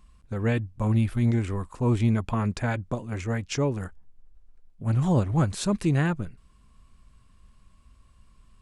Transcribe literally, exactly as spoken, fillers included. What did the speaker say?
The red, bony fingers were closing upon Tad Butler's right shoulder, when all at once something happened.